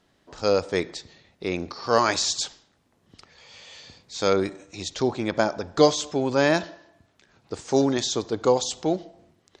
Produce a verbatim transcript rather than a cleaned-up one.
perfect in Christ. So he's talking about the gospel there, the fullness of the gospel.